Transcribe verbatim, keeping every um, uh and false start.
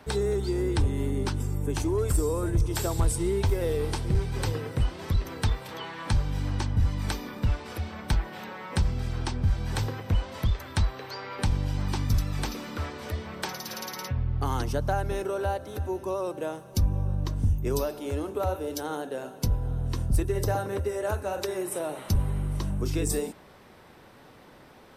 Yeah, yeah, yeah. Fecho os olhos que estão maciques. Ah, já tá me enrolar tipo cobra. Eu aqui não tô a ver nada. Se tentar meter a cabeça, vou esquecer.